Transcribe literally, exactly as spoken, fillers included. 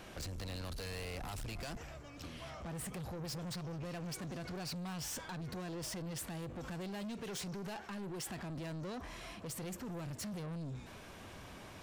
presente en el norte de África. Parece que el jueves vamos a volver a unas temperaturas más habituales en esta época del año, pero sin duda algo está cambiando. Esther Aizpuru, arratsalde on.